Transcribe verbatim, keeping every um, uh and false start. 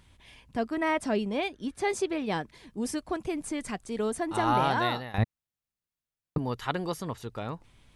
더구나 저희는 이천십일 년 우수 콘텐츠 잡지로 선정되어 아, 네네. 뭐 다른 것은 없을까요?